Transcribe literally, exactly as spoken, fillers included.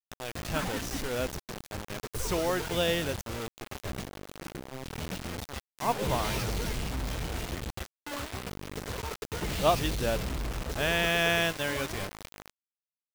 like Tempest, sure, that's a good name. Sword Blade, that's a really good name. Opline. Oh, he's dead. And there he goes again.